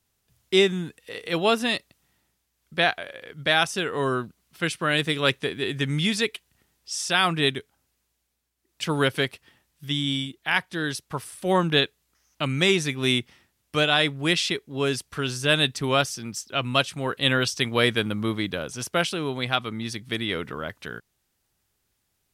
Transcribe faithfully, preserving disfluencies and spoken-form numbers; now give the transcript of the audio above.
in it wasn't ba- Bassett or Fishburne or anything like the, the the music sounded terrific. The actors performed it amazingly, but I wish it was presented to us in a much more interesting way than the movie does, especially when we have a music video director.